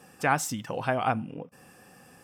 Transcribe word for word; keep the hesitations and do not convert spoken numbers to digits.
加洗头还有按摩。